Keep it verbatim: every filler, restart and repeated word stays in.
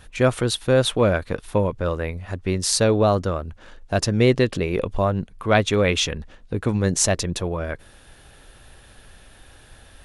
Joffre's first work at fort building had been so well done that immediately upon graduation the government set him to work.